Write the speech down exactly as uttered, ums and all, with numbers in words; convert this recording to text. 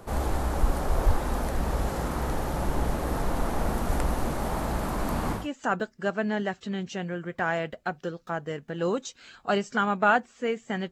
साबिक governor lieutenant general retired Abdul Qadir Bloch और इस्लामाबाद से सेनेटर